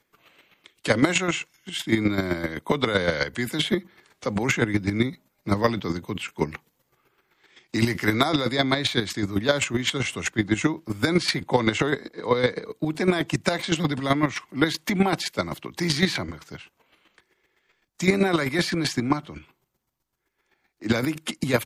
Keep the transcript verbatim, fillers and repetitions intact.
Και αμέσως στην ε, κόντρα επίθεση θα μπορούσε η Αργεντινή να βάλει το δικό της γκολ. Ειλικρινά, δηλαδή, άμα είσαι στη δουλειά σου, είσαι στο σπίτι σου, δεν σηκώνεσαι ούτε να κοιτάξεις τον διπλανό σου. Λες, τι μάτς ήταν αυτό, τι ζήσαμε χθες. Τι εναλλαγές συναισθημάτων. Δηλαδή, γι'